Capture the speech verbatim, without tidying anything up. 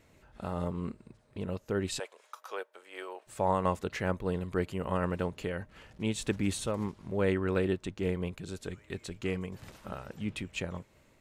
um, you know, thirty second clip of you falling off the trampoline and breaking your arm. I don't care. It needs to be some way related to gaming, because it's a it's a gaming uh, YouTube channel.